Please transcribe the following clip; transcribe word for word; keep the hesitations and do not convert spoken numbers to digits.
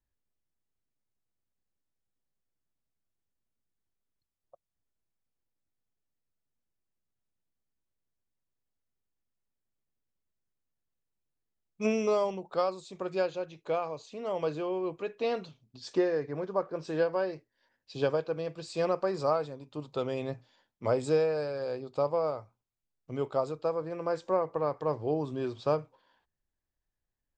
Não, no caso, assim, para viajar de carro, assim, não, mas eu, eu pretendo. Diz que é, que é muito bacana, você já vai, você já vai também apreciando a paisagem ali, tudo também, né? Mas é, eu tava, no meu caso, eu tava vindo mais pra, pra, pra voos mesmo, sabe?